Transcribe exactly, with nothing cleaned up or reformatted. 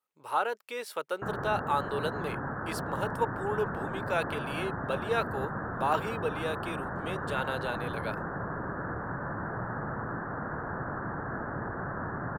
भारत के स्वतंत्रता आंदोलन में इस महत्वपूर्ण भूमिका के लिए बलिया को बाघी बलिया के रूप में जाना जाने लगा।